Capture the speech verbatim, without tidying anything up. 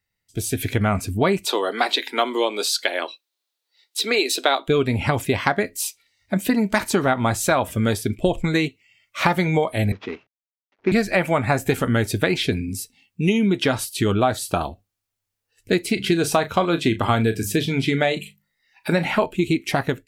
specific amount of weight or a magic number on the scale. To me, it's about building healthier habits and feeling better about myself, and most importantly, having more energy. Because everyone has different motivations, Noom adjusts to your lifestyle. They teach you the psychology behind the decisions you make, and then help you keep track of